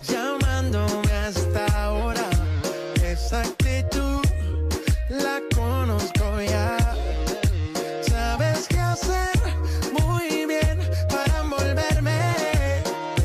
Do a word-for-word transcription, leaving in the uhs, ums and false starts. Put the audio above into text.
llamándome hasta ahora. Esa actitud la conozco ya. Sabes qué hacer muy bien para envolverme.